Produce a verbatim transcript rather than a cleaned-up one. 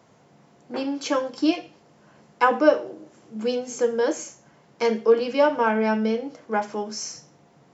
Lim Chong Keat Albert Winsemius and Olivia Mariamne Raffles